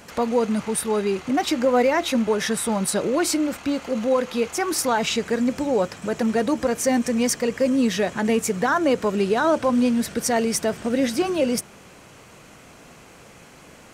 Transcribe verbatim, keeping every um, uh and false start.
погодных условий. Иначе говоря, чем больше солнца осенью в пик уборки, тем слаще корнеплод. В этом году проценты несколько ниже, а на эти данные повлияло, по мнению специалистов, повреждение листа